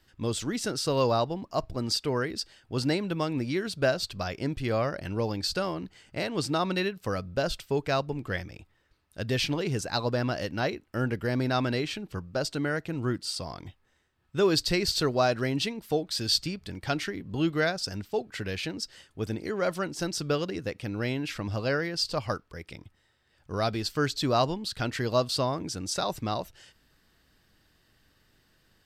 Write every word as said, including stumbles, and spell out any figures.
Most recent solo album, Upland Stories, was named among the year's best by N P R and Rolling Stone, and was nominated for a Best Folk Album Grammy. Additionally, his Alabama at Night earned a Grammy nomination for Best American Roots Song. Though his tastes are wide-ranging, Folks is steeped in country, bluegrass, and folk traditions with an irreverent sensibility that can range from hilarious to heartbreaking. Robbie's first two albums, Country Love Songs and Southmouth,